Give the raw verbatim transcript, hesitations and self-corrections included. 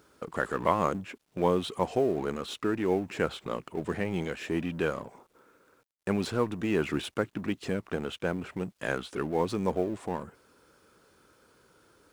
Cracker Lodge was a hole in a sturdy old chestnut overhanging a shady dell, and was held to be as respectably kept an establishment as there was in the whole forest.